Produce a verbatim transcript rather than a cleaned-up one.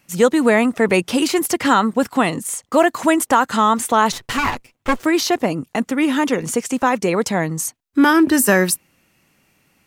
you'll be wearing for vacations to come with Quince. Go to quince.com slash pack for free shipping and three sixty-five day returns. Mom deserves